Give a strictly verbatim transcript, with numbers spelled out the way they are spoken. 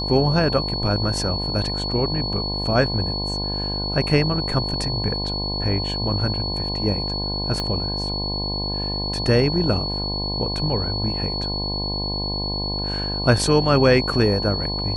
For I had occupied myself with that extraordinary book five minutes, I came on a comforting bit, page one hundred fifty-eight, as follows. Today we love what tomorrow we hate. I saw my way clear directly